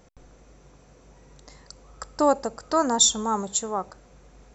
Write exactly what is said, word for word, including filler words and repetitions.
кто то кто наша мама чувак